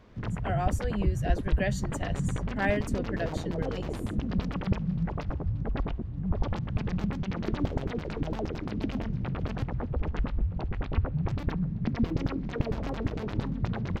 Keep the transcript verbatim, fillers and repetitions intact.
are also used as regression tests prior to a production release.